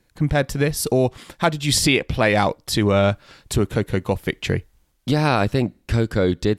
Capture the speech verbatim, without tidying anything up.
compared to this, or how did you see it play out to uh, to a Coco Gauff victory? Yeah, I think Coco did